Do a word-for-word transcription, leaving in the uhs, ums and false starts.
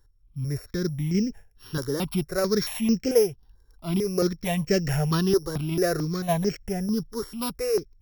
Mister bin सगळ्या चित्रावर शिंकले आणि मग त्यांच्या घामाने भरलेल्या रुमालाने त्यांनी पुसला ते.